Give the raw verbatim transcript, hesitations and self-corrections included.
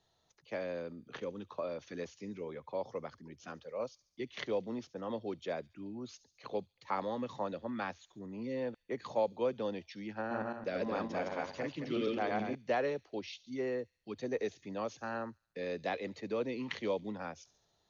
که خیابون فلسطین رو یا کاخ رو وقتی میرید سمت راست، یک خیابونی است به نام حجت دوست که خب تمام خانه ها مسکونیه. یک خوابگاه دانشجویی هم در منطقه که جلوتر در پشتی هتل اسپیناس هم در امتداد این خیابون هست